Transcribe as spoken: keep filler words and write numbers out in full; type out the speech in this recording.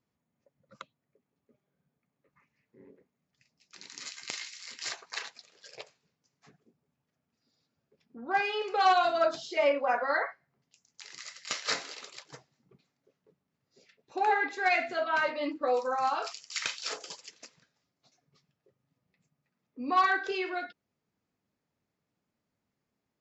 Rainbow of Shea Weber. Portraits of Ivan Provorov. Marquee rookie